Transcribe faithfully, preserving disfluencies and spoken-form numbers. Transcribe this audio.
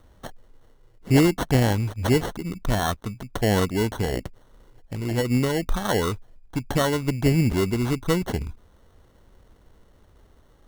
Here it stands just in the path of the torrent will take, and we have no power to tell of the danger that is approaching.